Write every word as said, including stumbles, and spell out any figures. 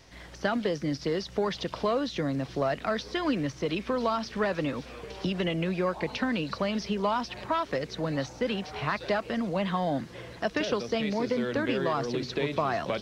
Some businesses forced to close during the flood are suing the city for lost revenue. Even a New York attorney claims he lost profits when the city packed up and went home. Officials say more than thirty lawsuits were filed.